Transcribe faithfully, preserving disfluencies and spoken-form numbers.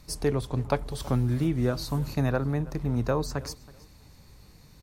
Este los contactos con Libia son generalmente limitados a expediciones.